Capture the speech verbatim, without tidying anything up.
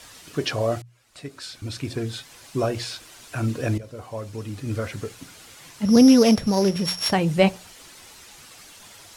which are ticks, mosquitoes, lice, and any other hard-bodied invertebrate. And when you entomologists say vac